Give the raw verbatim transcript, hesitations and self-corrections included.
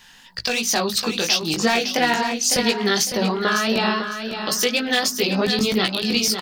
ktorý sa uskutoční zajtra, sedemnásteho mája o sedemnástej hodine na ihrisku